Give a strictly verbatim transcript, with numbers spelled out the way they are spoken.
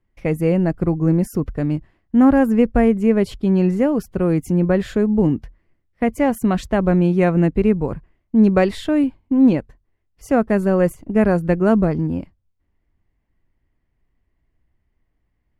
хозяина круглыми сутками. Но разве по девочке нельзя устроить небольшой бунт? Хотя с масштабами явно перебор. Небольшой — нет. Все оказалось гораздо глобальнее.